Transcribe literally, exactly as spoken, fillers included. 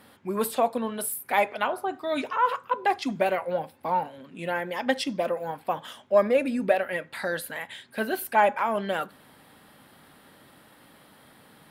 We was talking on the Skype, and I was like, girl, I, I bet you better on phone. You know what I mean? I bet you better on phone. Or maybe you better in person. Because this Skype, I don't know.